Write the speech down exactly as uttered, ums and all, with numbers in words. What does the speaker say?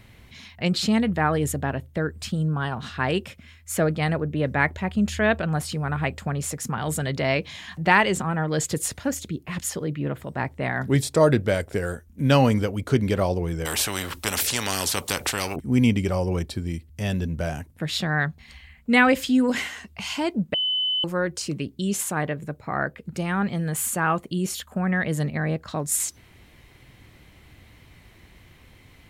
Enchanted Valley is about a thirteen-mile hike. So again, it would be a backpacking trip unless you want to hike twenty-six miles in a day. That is on our list. It's supposed to be absolutely beautiful back there. We started back there knowing that we couldn't get all the way there. So we've been a few miles up that trail. We need to get all the way to the end and back. For sure. Now, if you head back over to the east side of the park, down in the southeast corner is an area called